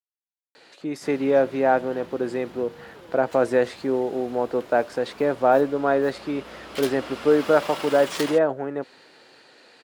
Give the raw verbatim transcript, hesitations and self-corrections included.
que seria viável, né, por exemplo, para fazer, acho que o, o mototáxi acho que é válido, mas acho que, por exemplo, para ir para a faculdade seria ruim, né?